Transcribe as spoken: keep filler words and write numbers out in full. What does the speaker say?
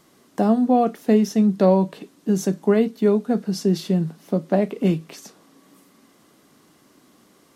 Downward facing dog is a great yoga position for back aches.